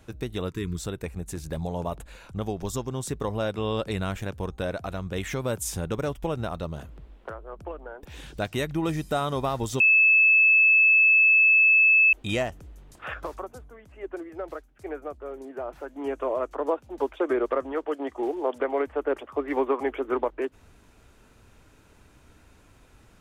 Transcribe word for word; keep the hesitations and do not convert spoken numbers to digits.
Před pěti lety museli technici zdemolovat. Novou vozovnu si prohlédl i náš reportér Adam Bejšovec. Dobré odpoledne, Adame. Krásné odpoledne. Tak jak důležitá nová vozovna je? Pro protestující je ten význam prakticky neznatelný, zásadní je to ale pro vlastní potřeby dopravního podniku od demolice té předchozí vozovny před zhruba pět